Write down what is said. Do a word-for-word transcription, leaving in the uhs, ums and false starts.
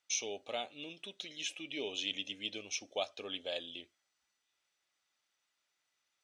Sopra, non tutti gli studiosi li dividono su quattro livelli.